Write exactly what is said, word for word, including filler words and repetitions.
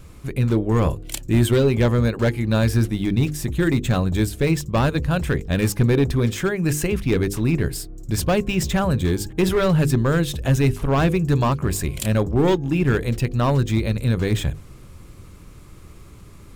in the world. The Israeli government recognizes the unique security challenges faced by the country and is committed to ensuring the safety of its leaders. Despite these challenges, Israel has emerged as a thriving democracy and a world leader in technology and innovation.